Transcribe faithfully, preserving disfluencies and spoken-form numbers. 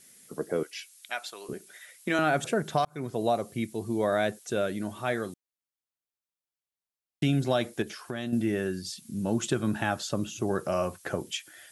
of a coach. Absolutely. You know, and I've started talking with a lot of people who are at, uh, you know, higher. Seems like the trend is most of them have some sort of coach.